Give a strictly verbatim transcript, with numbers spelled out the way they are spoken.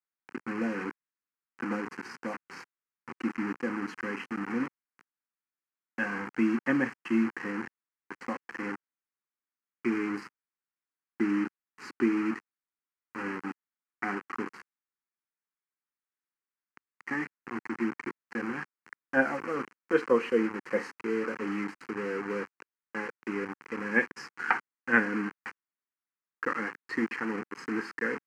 below the motor stops. I'll give you a demonstration in a minute. Uh, the M F G pin, the top pin, is the speed um, output. Okay, I'll give you a quick demo. Uh, I'll, first I'll show you the test gear that I use to uh, work out the um, pin outs. Um, got a two channel oscilloscope